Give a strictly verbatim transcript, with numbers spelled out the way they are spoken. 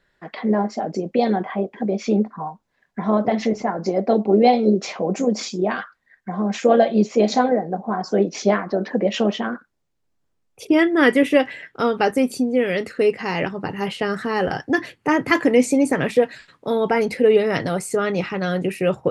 看到小杰变了，他也特别心疼。然后但是小杰都不愿意求助齐亚，然后说了一些伤人的话，所以齐亚就特别受伤。天哪，就是嗯，把最亲近的人推开，然后把他伤害了。那他他肯定心里想的是，嗯，我把你推得远远的，我希望你还能就是回